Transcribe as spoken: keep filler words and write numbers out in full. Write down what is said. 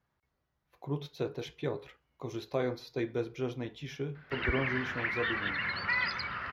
"Wkrótce też Piotr, korzystając z tej bezbrzeżnej ciszy, pogrążył się w zadumie."